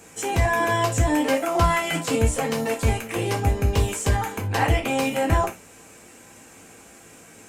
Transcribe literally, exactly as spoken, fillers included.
Sanda ke kai mun nisa, na daɗe da na